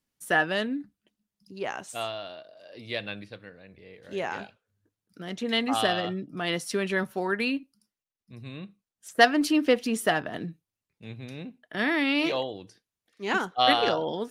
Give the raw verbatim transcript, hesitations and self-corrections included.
Seven? Yes. Uh, yeah, ninety-seven or ninety-eight, right? Yeah. yeah. nineteen ninety-seven uh, minus two hundred forty. Mm-hmm. seventeen fifty-seven. Mm-hmm. All right. Pretty old. Yeah. Pretty uh, old.